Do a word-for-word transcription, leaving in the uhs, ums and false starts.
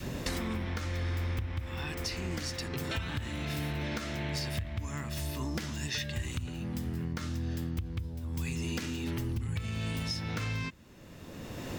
Teased at life as if it were a foolish game. The way the evening breeze